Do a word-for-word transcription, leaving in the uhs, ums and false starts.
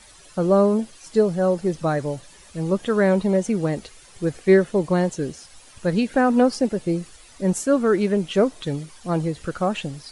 Alone, still held his Bible, and looked around him as he went, with fearful glances. But he found no sympathy, and Silver even joked him on his precautions.